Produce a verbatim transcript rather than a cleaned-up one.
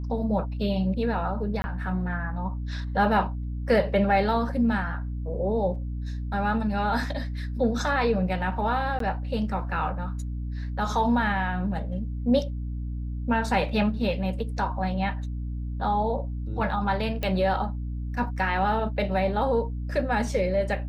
โพรโมตเพลงที่แบบว่าคุณอยากทำมาเนาะ แล้วแบบเกิดเป็น viral ขึ้นมา โอ้โฮ เราว่ามันก็ คุ้มค่าอยู่เหมือนกันนะ เพราะว่าแบบเพลงเก่า ๆ เนาะ แล้วเขามาเหมือนมิกซ์ มาใส่เทมเพลตใน TikTok อะไรเงี้ย แล้วอืม คนเอามาเล่นกันเยอะ กลับกลายว่าเป็น viral ขึ้นมาเฉยเลยจาก